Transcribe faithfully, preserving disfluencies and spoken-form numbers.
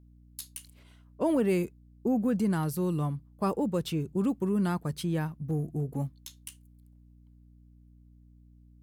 O nwere ugwu dị n'azụ ụlọ m. Kwa ụbọchị urukpuru na-akwachi ya bụ ugwu.